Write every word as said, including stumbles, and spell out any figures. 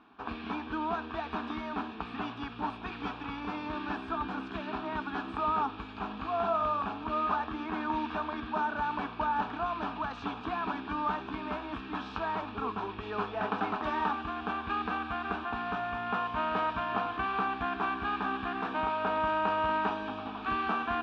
Иду опять один среди пустых витрин, и солнце светит мне в лицо. По переулкам и дворам, и по огромным площадям иду один и не спеша, и вдруг убил я тебя.